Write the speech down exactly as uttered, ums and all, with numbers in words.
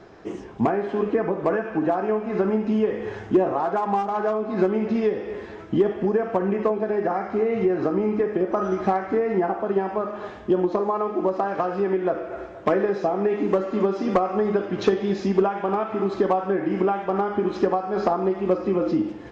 मैसूर के बहुत बड़े पुजारियों की जमीन थी ये ये राजा महाराजाओं की जमीन थी ये ये पूरे पंडितों के जाके ये जमीन के पेपर लिखा के यहाँ पर यहाँ पर ये मुसलमानों को बसाया गाजी मिल्लत। पहले सामने की बस्ती बसी, बाद में इधर पीछे की सी ब्लॉक बना, फिर उसके बाद में डी ब्लॉक बना, फिर उसके बाद में सामने की बस्ती बसी।